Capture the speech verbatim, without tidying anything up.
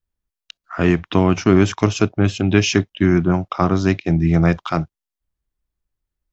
Айыптоочу өз көрсөтмөсүндө шектүүнүн карыз экендигин айткан.